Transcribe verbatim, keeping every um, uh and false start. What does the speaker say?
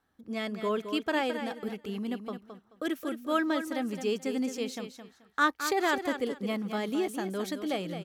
ഞാൻ ഗോൾ കീപ്പറായിരുന്ന ഒരു ടീമിനൊപ്പം ഒരു ഫുട്ബോൾ മത്സരം വിജയിച്ചതിന് ശേഷം അക്ഷരാർത്ഥത്തിൽ ഞാൻ വലിയ സന്തോഷത്തിലായിരുന്നു.